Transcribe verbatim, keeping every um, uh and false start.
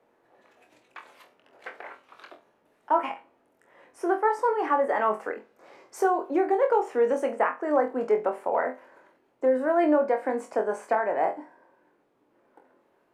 Okay, so the first one we have is N O three. So you're going to go through this exactly like we did before. There's really no difference to the start of it.